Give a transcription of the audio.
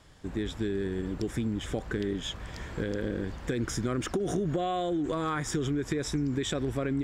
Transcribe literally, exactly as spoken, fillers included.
Desde golfinhos, focas, uh, tanques enormes, com robalo. Ai, se eles me tivessem deixado levar a minha